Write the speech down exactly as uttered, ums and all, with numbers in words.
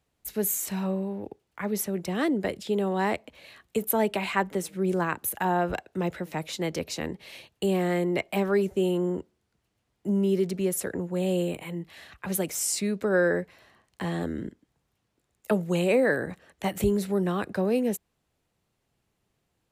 This was so, I was so done. But you know what? It's like I had this relapse of my perfection addiction, and everything needed to be a certain way. And I was like super um, aware that things were not going as